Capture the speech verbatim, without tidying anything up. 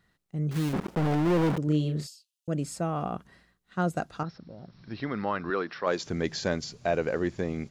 and he, when he really believes what he saw, how's that possible? The human mind really tries to make sense out of everything